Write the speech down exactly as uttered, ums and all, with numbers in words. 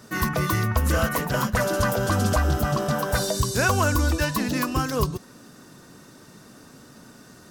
enwelu ndị jiri mmalụ